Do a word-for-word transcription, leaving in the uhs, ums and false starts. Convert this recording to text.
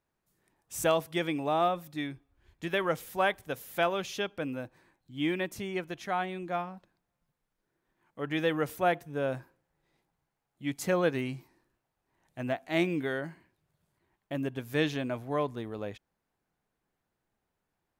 Self-giving love, do, do they reflect the fellowship and the unity of the triune God? Or do they reflect the utility and the anger and the division of worldly relations?